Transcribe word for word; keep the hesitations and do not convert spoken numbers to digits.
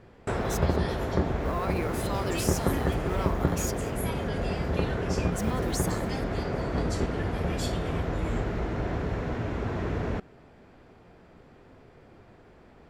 Or your father's son, girl must. His mother's son.